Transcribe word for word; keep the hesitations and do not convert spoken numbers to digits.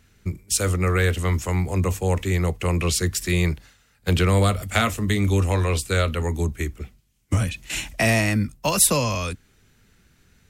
seven or eight of them from under fourteen up to under sixteen. And you know what? Apart from being good hurlers there, they were good people. Right. Um, also,